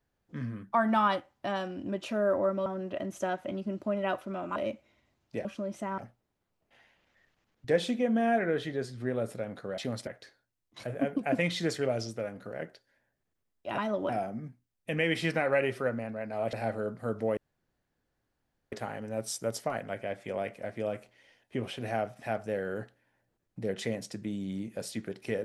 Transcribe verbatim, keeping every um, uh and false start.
mm-hmm. are not um, mature or emotional and stuff, and you can point it out from a yeah. emotionally sound. Does she get mad, or does she just realize that I'm correct? She wants to act. I, I, I think she just realizes that I'm correct. Yeah, I love um, and maybe she's not ready for a man right now. I like to have her her boy time, and that's that's fine. Like I feel like I feel like people should have have their their chance to be a stupid kid.